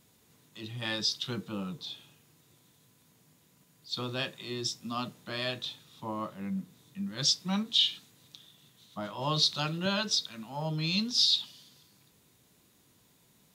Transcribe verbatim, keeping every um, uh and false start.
it has tripled. So that is not bad for an investment by all standards and all means.